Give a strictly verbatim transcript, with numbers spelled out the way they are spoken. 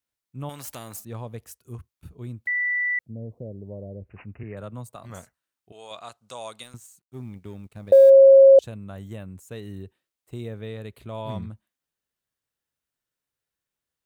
någonstans jag har växt upp och inte mig själv vara representerad någonstans. Nej. Och att dagens ungdom kan känna igen sig i tv, reklam, mm.